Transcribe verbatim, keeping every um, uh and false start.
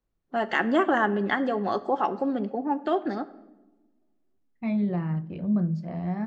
và cảm giác là mình ăn dầu mỡ cổ họng của mình cũng không tốt nữa. Hay là kiểu mình sẽ